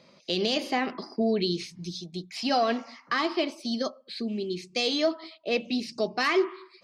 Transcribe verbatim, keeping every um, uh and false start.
En esa jurisdicción ha ejercido su ministerio episcopal